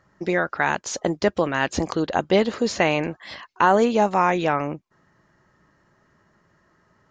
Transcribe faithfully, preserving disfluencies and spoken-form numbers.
bureaucrats and diplomats include Abid Hussain, Ali Yavar Jung.